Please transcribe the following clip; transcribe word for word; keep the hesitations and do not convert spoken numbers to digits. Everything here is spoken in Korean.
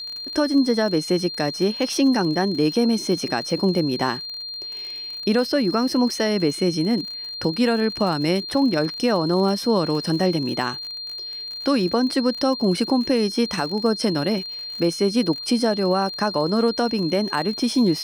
흩어진 제자 메시지까지 핵심 강단 네 개 메시지가 제공됩니다. 이로써 유광수 목사의 메시지는 독일어를 포함해 총 열 개 언어와 수어로 전달됩니다. 또 이번 주부터 공식 홈페이지 다국어 채널에 메시지 녹취 자료와 각 언어로 더빙된 알유티씨 뉴스